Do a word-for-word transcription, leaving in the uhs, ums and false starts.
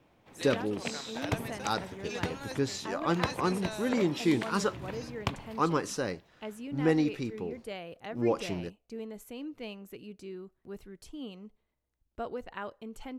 devil's advocate here, because I'm I'm really in tune. As a, what is your intention? I might say, as you many people your day, every watching day, this, doing the same things that you do with routine, but without intention.